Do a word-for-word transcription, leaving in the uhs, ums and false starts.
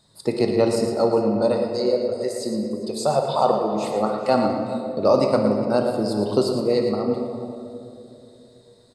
افتكر جلسة أول امبارح ديت، بحس إني كنت في ساحة حرب مش في محكمة. القاضي كان متنرفز والخصم جايب معاه